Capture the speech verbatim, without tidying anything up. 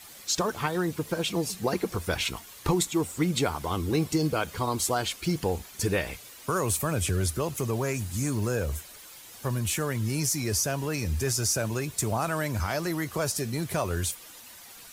Start hiring professionals like a professional. Post your free job on linkedin dot com slash people today. Burrow's furniture is built for the way you live. From ensuring easy assembly and disassembly to honoring highly requested new colors,